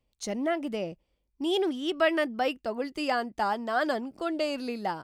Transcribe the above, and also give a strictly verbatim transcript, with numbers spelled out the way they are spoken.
ಚೆನ್ನಾಗಿದೆ! ನೀನು ಈ ಬಣ್ಣದ್ ಬೈಕ್ ತಗೊಳ್ತೀಯ ಅಂತ ನಾನ್ ಅನ್ಕೊಂಡೇ ಇರ್ಲಿಲ್ಲ.